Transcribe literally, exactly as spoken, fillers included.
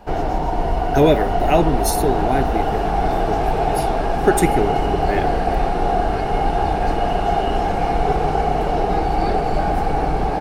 However, the album is still widely heard among folk fans, particularly in Japan.